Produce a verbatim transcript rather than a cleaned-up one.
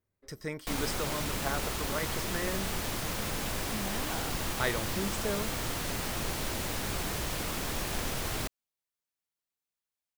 to think he was still on the path of the righteous man? No. I don't think so.